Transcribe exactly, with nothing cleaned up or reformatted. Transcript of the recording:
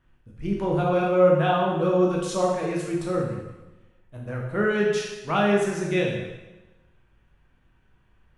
The people, however, now know that Sarka is returning, and their courage rises again.